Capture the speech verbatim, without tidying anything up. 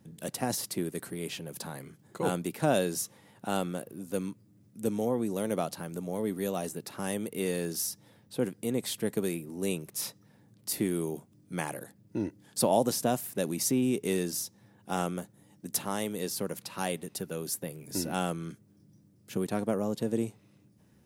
attest to the creation of time. Cool. Um, because um, the the more we learn about time, the more we realize that time is sort of inextricably linked to matter. Mm. So all the stuff that we see is um, the time is sort of tied to those things. Mm. Um, shall we talk about relativity?